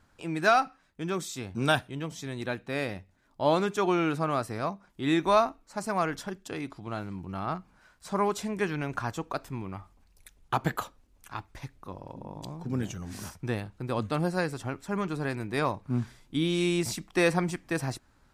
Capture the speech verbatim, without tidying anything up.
입니다. 윤정수 씨. 네. 윤정수 씨는 일할 때 어느 쪽을 선호하세요? 일과 사생활을 철저히 구분하는 문화, 서로 챙겨주는 가족 같은 문화. 앞에 거. 앞에 거. 구분해주는 문화. 네. 근데 어떤 회사에서 절, 설문조사를 했는데요. 음. 이십 대, 삼십 대, 사십